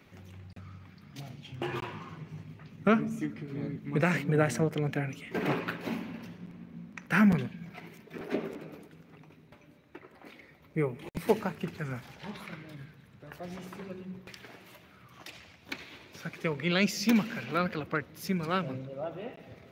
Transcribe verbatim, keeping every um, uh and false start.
Hã? Me dá, me dá essa outra lanterna aqui. Toca. Tá, mano. Meu, vou focar aqui, pesado. Nossa, mano. Tá quase em cima ali. Será que tem alguém lá em cima, cara? Lá naquela parte de cima lá, mano? Vai lá ver?